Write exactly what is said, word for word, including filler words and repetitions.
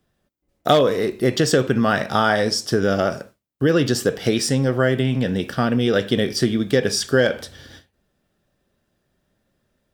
Oh, it, it just opened my eyes to the really just the pacing of writing and the economy. Like, you know, so you would get a script